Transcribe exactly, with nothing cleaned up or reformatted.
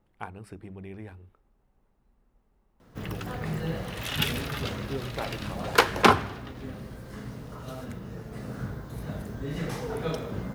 อ่านหนังสือพิมพ์วันนี้หรือยังเรื่องการเป็นเขา